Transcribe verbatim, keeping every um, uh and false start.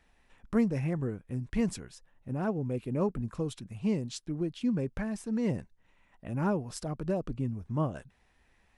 Bring the hammer and pincers, and I will make an opening close to the hinge through which you may pass them in, and I will stop it up again with mud."